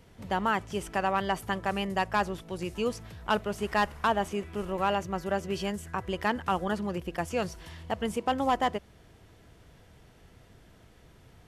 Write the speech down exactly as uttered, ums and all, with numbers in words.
de maig, i és que davant l'estancament de casos positius, el Procicat ha decidit prorrogar les mesures vigents aplicant algunes modificacions. La principal novetat és